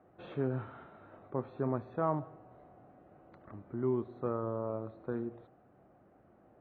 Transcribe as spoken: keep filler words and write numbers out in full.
По всем осям, плюс э, стоит